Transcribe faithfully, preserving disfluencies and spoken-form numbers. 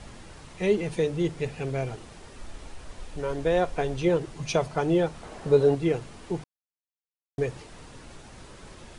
Ey efendiyê pêxemberan, menbeya qenciyan û çavkaniya bilindiyan û kerametê